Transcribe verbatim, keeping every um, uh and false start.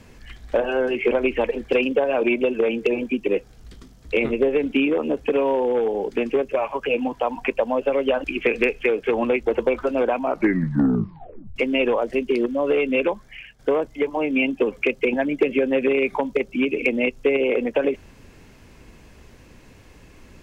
uh, se realizará el treinta de abril del veinte veintitrés. En ese sentido, nuestro dentro del trabajo que hemos que estamos desarrollando, y se, de, se, según lo dispuesto por el cronograma, de enero al treinta y uno de enero, todos aquellos movimientos que tengan intenciones de competir en este en esta ley